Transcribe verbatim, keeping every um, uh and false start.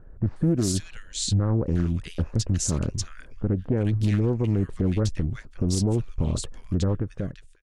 The suitors now aimed a second time, but again Minerva makes their weapons, for the most part, without effect.